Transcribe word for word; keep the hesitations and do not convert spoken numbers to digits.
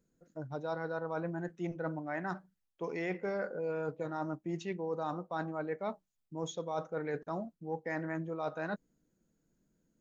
हजार हजार वाले मैंने तीन ड्रम मंगाए ना, तो एक अ, क्या नाम है, पीछे गोदाम है पानी वाले का, मैं उससे बात कर लेता हूँ, वो कैन वैन जो लाता है ना